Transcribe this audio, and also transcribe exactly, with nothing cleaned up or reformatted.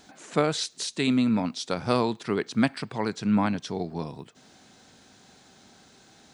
first steaming monster hurled through its metropolitan Minotaur world.